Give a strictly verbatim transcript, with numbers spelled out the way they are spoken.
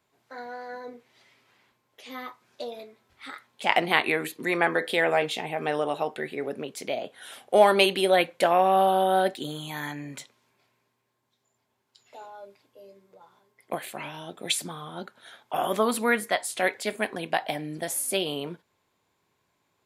Um, cat and hat. Cat and hat. You remember, Caroline, I have my little helper here with me today. Or maybe like dog and... Dog and log. Or frog or smog. All those words that start differently but end the same.